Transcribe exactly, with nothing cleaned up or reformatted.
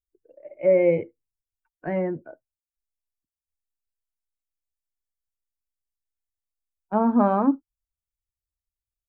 É, é, aham.